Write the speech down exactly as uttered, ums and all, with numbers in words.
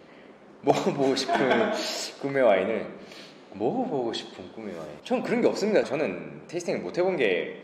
먹어보고 싶은 꿈의 와인을 먹어보고 싶은 꿈의 와인. 전 그런 게 없습니다. 저는 테이스팅을 못 해본 게